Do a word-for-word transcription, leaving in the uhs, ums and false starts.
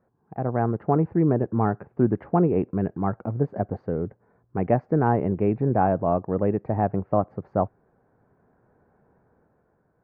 At around the twenty-three minute mark through the twenty-eight minute mark of this episode, my guest and I engage in dialogue related to having thoughts of self